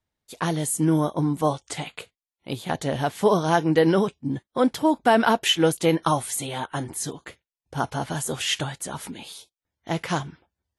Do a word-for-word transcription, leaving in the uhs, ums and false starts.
Alles nur um Vortec. Ich hatte hervorragende Noten und trug beim Abschluss den Aufseheranzug. Papa war so stolz auf mich. Er kam